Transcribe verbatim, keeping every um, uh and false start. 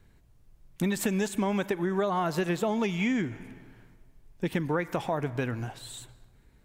And it's in this moment that we realize that it is only you that can break the heart of bitterness.